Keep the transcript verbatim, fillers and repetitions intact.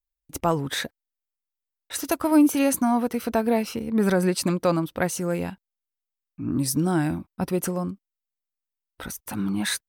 получше. «Что такого интересного в этой фотографии?» — безразличным тоном спросила я. «Не знаю», — ответил он. «Просто мне